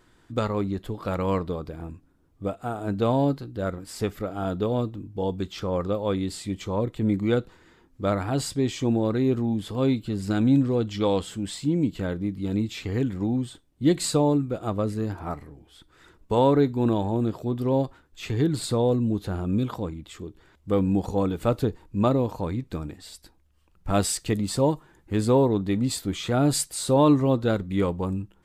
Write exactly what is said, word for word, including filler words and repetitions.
برای تو قرار دادم. و اعداد در سفر اعداد باب چهارده آیه سی و چهار که میگوید بر حسب شماره روزهایی که زمین را جاسوسی میکردید، یعنی چهل روز، یک سال به عوض هر روز، بار گناهان خود را چهل سال متحمل خواهید شد و مخالفت مرا خواهید دانست. پس کلیسا هزار و دویست و شصت سال را در بیابان